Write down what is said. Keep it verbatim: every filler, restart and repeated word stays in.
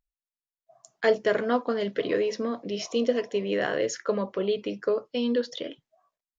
Alternó con el periodismo distintas actividades como político e industrial.